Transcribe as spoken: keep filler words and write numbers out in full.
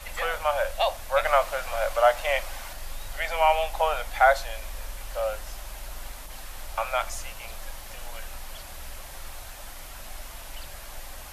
It clears my head. Oh. Working out clears my head, but I can't. The reason why I won't call it a passion is because I'm not seeking